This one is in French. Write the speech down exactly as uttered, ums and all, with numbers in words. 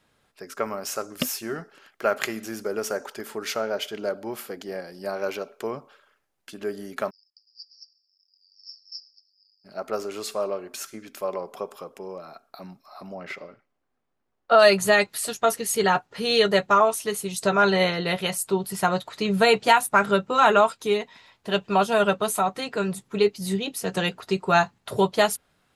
Fait que c'est comme un cercle vicieux. Puis après, ils disent, ben là, ça a coûté full cher acheter de la bouffe, fait qu'ils ils en rajoutent pas. Puis là, ils comme à la place de juste faire leur épicerie puis de faire leur propre repas à, à- à moins cher. Ah, exact. Puis ça, je pense que c'est la pire dépense, là, c'est justement le, le resto. Tu sais, ça va te coûter vingt pièces par repas, alors que t'aurais pu manger un repas santé comme du poulet puis du riz, puis ça t'aurait coûté quoi? Trois pièces.